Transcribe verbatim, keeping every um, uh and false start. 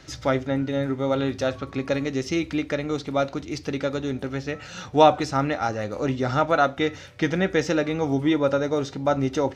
इस five ninety nine रुपये वाले रिचार्ज पर क्लिक करेंगे। जैसे ही क्लिक करेंगे उसके बाद कुछ इस तरीका का जो इंटरफेस है वो आपके सामने आ जाएगा और यहाँ पर आपके कितने पैसे लगेंगे वो भी ये बता देगा और उसके बाद नीचे